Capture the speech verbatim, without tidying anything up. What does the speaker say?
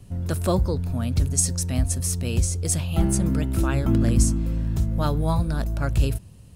The focal point of this expansive space is a handsome brick fireplace, while walnut parquet